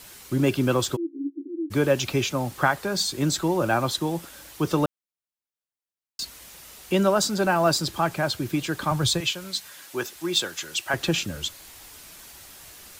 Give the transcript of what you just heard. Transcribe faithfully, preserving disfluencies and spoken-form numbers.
Remaking middle school good educational practice in school and out of school with the In the Lessons in Adolescence podcast, we feature conversations with researchers, practitioners,